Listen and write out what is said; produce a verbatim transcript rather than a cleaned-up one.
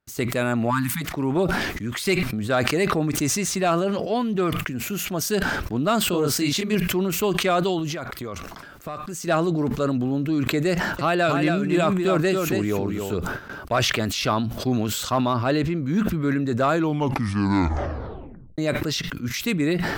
desteklenen muhalefet grubu Yüksek Müzakere Komitesi silahların on dört gün susması bundan sonrası için bir turnusol kağıdı olacak diyor. Farklı silahlı grupların bulunduğu ülkede hala, hala önemli bir aktör de Suriye ordusu. Başkent Şam, Humus, Hama, Halep'in büyük bir bölümde dahil olmak üzere yaklaşık üçte biri